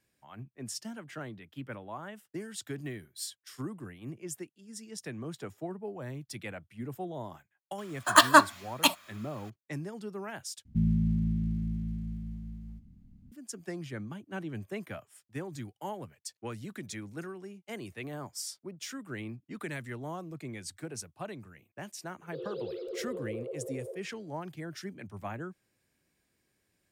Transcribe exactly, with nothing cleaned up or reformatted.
on, instead of trying to keep it alive, there's good news. TruGreen is the easiest and most affordable way to get a beautiful lawn. All you have to do is water and mow, and they'll do the rest. Even some things you might not even think of. They'll do all of it, while you can do literally anything else. With TruGreen, you can have your lawn looking as good as a putting green. That's not hyperbole. TruGreen is the official lawn care treatment provider